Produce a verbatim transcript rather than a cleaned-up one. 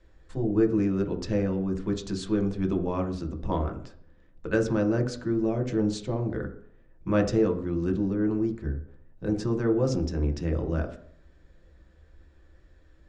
full wiggly little tail with which to swim through the waters of the pond. But as my legs grew larger and stronger, my tail grew littler and weaker, until there wasn't any tail left.